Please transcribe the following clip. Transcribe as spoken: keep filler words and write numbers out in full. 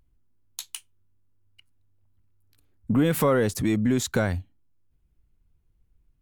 Green forest with blue sky.